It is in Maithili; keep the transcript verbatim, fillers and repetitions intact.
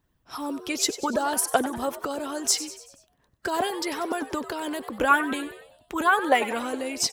हम किछु उदास अनुभव कऽ रहल छी कारण जे हमर दोकानक ब्रांडिंग पुरान लागि रहल अछि।